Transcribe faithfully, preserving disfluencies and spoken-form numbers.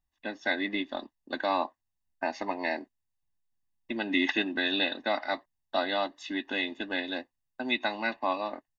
ก็แสนดีๆก่อนแล้วก็หาสมัครงานที่มันดีขึ้นไปเรื่อยๆแล้วก็อัพต่อยอดชีวิตตัวเองขึ้นไปเรื่อยๆถ้ามีตังค์มากพอก็